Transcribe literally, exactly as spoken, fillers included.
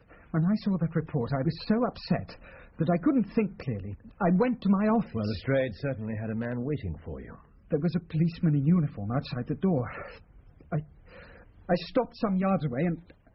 When I saw that report, I was so upset that I couldn't think clearly. I went to my office. Well, Lestrade certainly had a man waiting for you. There was a policeman in uniform outside the door. I I stopped some yards away and